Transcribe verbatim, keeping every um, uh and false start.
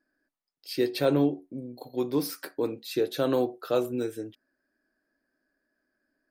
Tschetschenogorsk und Tschetschenogorsk sind